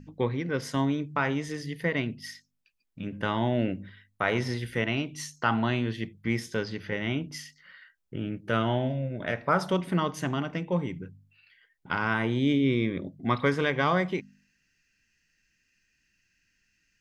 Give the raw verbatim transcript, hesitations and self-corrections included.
corridas são em países diferentes. Então, países diferentes, tamanhos de pistas diferentes. Então, é quase todo final de semana tem corrida. Aí, uma coisa legal é que